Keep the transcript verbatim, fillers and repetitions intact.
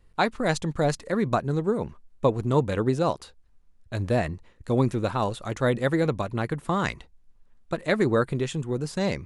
I pressed and pressed every button in the room, but with no better result. And then, going through the house, I tried every other button I could find. But everywhere conditions were the same.